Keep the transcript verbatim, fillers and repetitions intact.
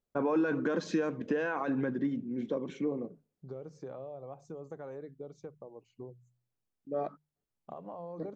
انا بقول لك جارسيا بتاع المدريد مش بتاع برشلونة. جارسيا، اه انا بحسب قصدك على ايريك جارسيا بتاع برشلونة. لا. اه ما هو